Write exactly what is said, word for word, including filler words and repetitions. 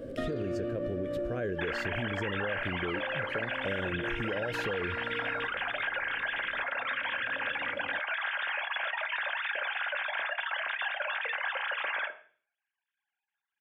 Achilles a couple of weeks prior to this, so he was in a walking boot. Okay. And he also...